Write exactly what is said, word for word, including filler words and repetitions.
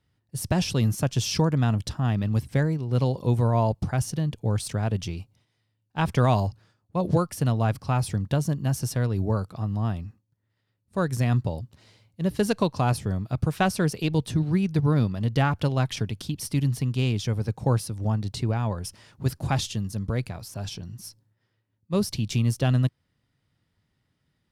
especially in such a short amount of time and with very little overall precedent or strategy. After all, what works in a live classroom doesn't necessarily work online. For example, in a physical classroom, a professor is able to read the room and adapt a lecture to keep students engaged over the course of one to two hours with questions and breakout sessions. Most teaching is done in the